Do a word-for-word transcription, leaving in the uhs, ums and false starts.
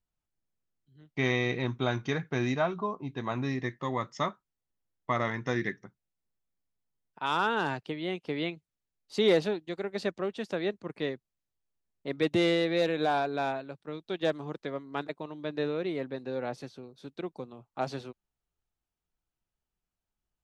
Ujú. Que en plan quieres pedir algo y te mande directo a WhatsApp para venta directa. Ah, qué bien, qué bien. Sí, eso, yo creo que ese approach está bien porque en vez de ver la, la- los productos, ya mejor te va- manda con un vendedor y el vendedor hace su, su truco, ¿no? Hace su...